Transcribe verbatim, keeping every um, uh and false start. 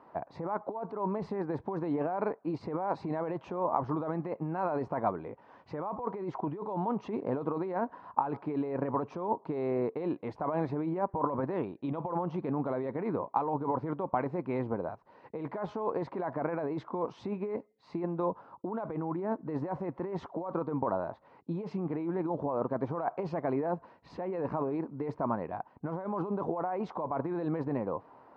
Se va cuatro meses después de llegar y se va sin haber hecho absolutamente nada destacable. Se va porque discutió con Monchi el otro día, al que le reprochó que él estaba en el Sevilla por Lopetegui y no por Monchi, que nunca le había querido, algo que por cierto parece que es verdad. El caso es que la carrera de Isco sigue siendo una penuria desde hace tres cuatro temporadas y es increíble que un jugador que atesora esa calidad se haya dejado ir de esta manera. No sabemos dónde jugará Isco a partir del mes de enero.